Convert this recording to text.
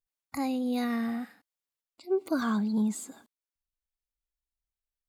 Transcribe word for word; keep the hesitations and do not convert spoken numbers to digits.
哎呀，真不好意思。